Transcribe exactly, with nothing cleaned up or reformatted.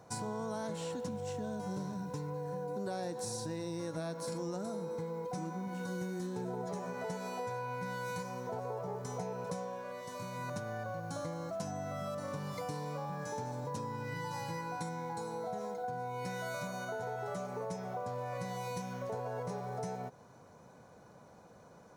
Slash at each other, and I'd say that's love, wouldn't you?